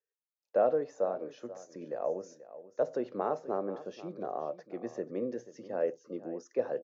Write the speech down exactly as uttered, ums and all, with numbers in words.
Dadurch sagen Schutzziele aus, dass durch Maßnahmen verschiedener Art gewisse Mindestsicherheitsniveaus gehalten